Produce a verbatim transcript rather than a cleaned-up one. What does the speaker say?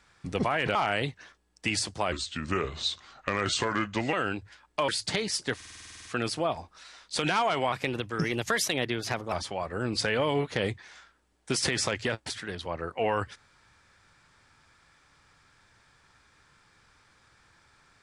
Divided by these supplies do this. And I started to learn, oh, there's taste different as well. So now I walk into the brewery, and the first thing I do is have a glass of water and say, oh, okay, this tastes like yesterday's water. Or